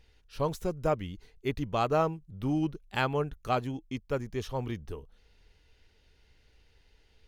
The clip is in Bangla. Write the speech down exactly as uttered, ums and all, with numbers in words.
সংস্থার দাবি, এটি বাদাম, দুধ, আমন্ড, কাজু ইত্যাদিতে সমৃদ্ধ